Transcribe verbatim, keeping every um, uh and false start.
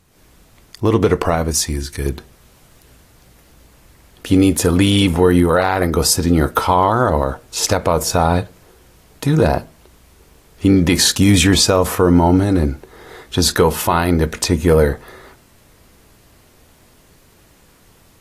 A little bit of privacy is good. If you need to leave where you are at and go sit in your car or step outside, do that. If you need to excuse yourself for a moment and just go find a particular